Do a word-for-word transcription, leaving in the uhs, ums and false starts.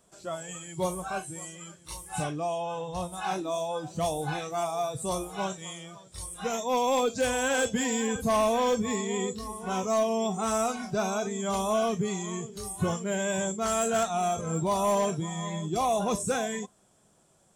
شعیب الحزین سلام علی شاه رسول منیر به اوج بی‌تابی مرا هم دریابی تو نعم الاربابی یا حسین.